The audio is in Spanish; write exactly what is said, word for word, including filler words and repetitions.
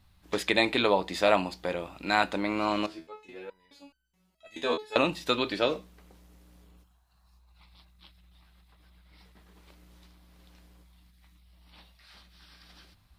pues querían que lo bautizáramos, pero nada, también no, no soy partidario de eso. ¿A ti te bautizaron? ¿Si estás bautizado?